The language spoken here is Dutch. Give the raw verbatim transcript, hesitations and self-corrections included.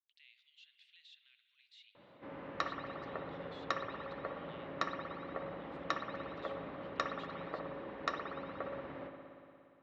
Tegels en flessen naar de politie.